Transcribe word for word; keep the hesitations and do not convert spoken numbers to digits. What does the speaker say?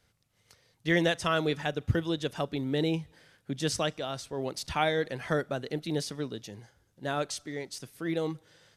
During that time, we've had the privilege of helping many who, just like us, were once tired and hurt by the emptiness of religion, now experience the freedom